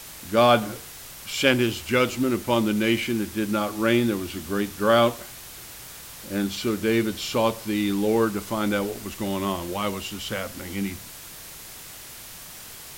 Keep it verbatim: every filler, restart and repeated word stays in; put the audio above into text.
God sent his judgment upon the nation. It did not rain. There was a great drought. And so David sought the Lord to find out what was going on. Why was this happening? And he